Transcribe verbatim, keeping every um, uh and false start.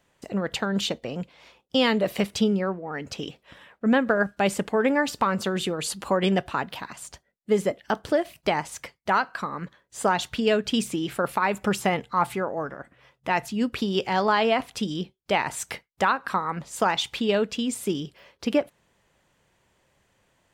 and return shipping, and a fifteen-year warranty. Remember, by supporting our sponsors, you are supporting the podcast. Visit upliftdesk.com slash POTC for five percent off your order. That's U-P-L-I-F-T desk.com slash P-O-T-C to get